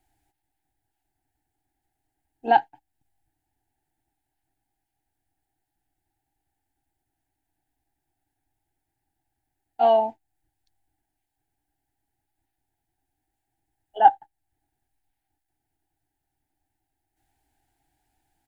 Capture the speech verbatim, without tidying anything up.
لا. اه. لا.